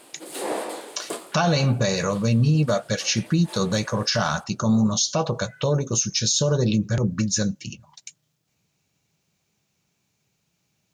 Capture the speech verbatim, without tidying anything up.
Tale impero veniva percepito dai crociati come uno stato cattolico successore dell'impero bizantino.